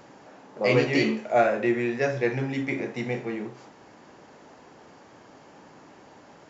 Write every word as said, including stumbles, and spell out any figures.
anything uh they will just randomly pick a teammate for you